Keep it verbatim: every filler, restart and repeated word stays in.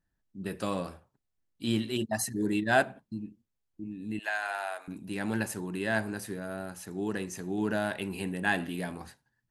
de todo. Y, y la seguridad, y, y la, digamos, la seguridad es una ciudad segura, insegura, en general, digamos.